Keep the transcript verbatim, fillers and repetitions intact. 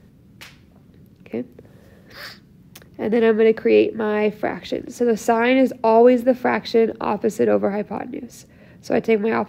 Okay. And then I'm going to create my fraction. So the sine is always the fraction opposite over hypotenuse. So I take my